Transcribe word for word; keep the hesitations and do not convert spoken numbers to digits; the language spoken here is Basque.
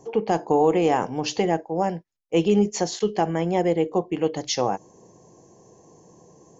agortutako orea mozterakoan egin itzazu tamaina bereko pilotatxoa.